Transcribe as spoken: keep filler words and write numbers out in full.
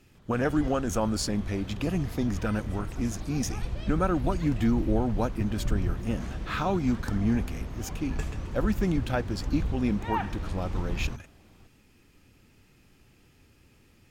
When everyone is on the same page, getting things done at work is easy. No matter what you do or what industry you're in, how you communicate is key. Everything you type is equally important to collaboration.